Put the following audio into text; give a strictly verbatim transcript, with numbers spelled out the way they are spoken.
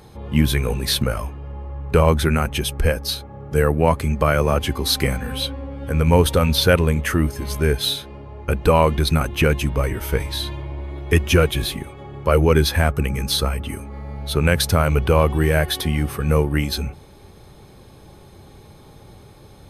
using only smell. Dogs are not just pets, they are walking biological scanners. And the most unsettling truth is this: a dog does not judge you by your face. It judges you by what is happening inside you. So next time a dog reacts to you for no reason,